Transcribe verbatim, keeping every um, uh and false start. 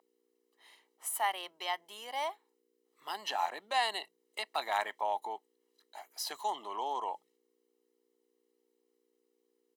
Sarebbe a dire mangiare bene e pagare poco. Secondo loro